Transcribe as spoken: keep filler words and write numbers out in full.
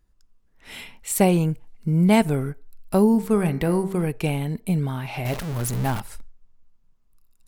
Saying never over and over again in my head was enough.